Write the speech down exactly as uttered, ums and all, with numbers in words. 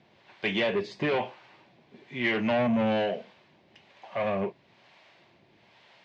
but yet it's still your normal uh,